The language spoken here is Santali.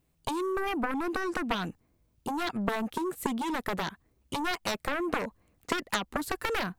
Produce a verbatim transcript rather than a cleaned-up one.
ᱤᱧ ᱱᱚᱣᱟ ᱵᱚᱱᱚᱫᱚᱞ ᱫᱚ ᱵᱟᱝ, ᱤᱧᱟᱹᱜ ᱵᱮᱝᱠᱤᱝ ᱥᱤᱜᱤᱞ ᱟᱠᱟᱫᱟ ᱾ ᱤᱧᱟᱹᱜ ᱮᱠᱟᱣᱩᱱᱴ ᱫᱚ ᱪᱮᱫ ᱟᱯᱳᱥ ᱟᱠᱟᱱᱟ ?